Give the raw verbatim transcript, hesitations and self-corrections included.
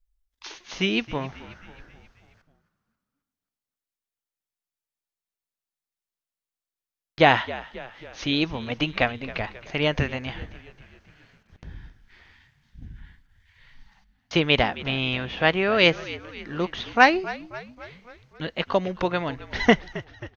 Sí, pues. Ya. Sí, pues me tinca, me tinca. Sería entretenido. Sí, mira, mi usuario es Luxray. Es como un Pokémon.